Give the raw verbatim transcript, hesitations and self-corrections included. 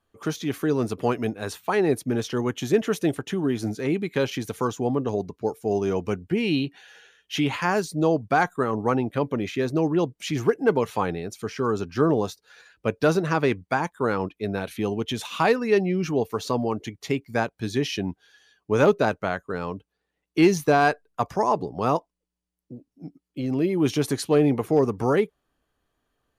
Chrystia Freeland's appointment as finance minister, which is interesting for two reasons. A, because she's the first woman to hold the portfolio, but B, she has no background running companies. She has no real, she's written about finance for sure as a journalist, but doesn't have a background in that field, which is highly unusual for someone to take that position without that background. Is that a problem? Well, Ian Lee was just explaining before the break